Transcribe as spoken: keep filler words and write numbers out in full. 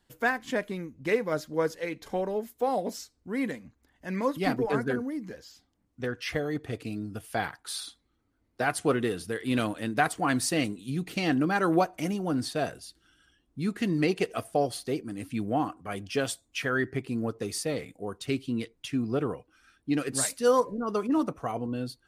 fact-checking gave us was a total false reading. And most yeah, people aren't going to read this. They're cherry-picking the facts. That's what it is. They're, you know, and that's why I'm saying you can, no matter what anyone says, you can make it a false statement if you want by just cherry-picking what they say or taking it too literal. You know, it's right. still, you know, the, you know what the problem is?